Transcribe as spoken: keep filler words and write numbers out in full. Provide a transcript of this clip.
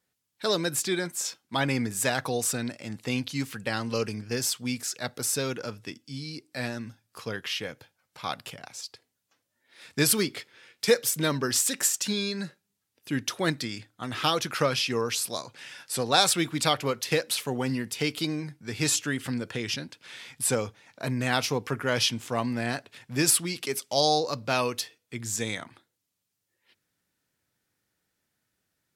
Hello, med students. My name is Zach Olson, and thank you for downloading this week's episode of the E M Clerkship Podcast. This week, tips number sixteen through twenty on how to crush your slow. So last week we talked about tips for when you're taking the history from the patient. So a natural progression from that. This week it's all about exam.